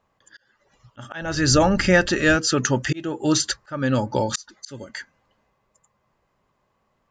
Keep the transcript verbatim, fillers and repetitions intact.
Nach einer Saison kehrte er zur Torpedo Ust-Kamenogorsk zurück.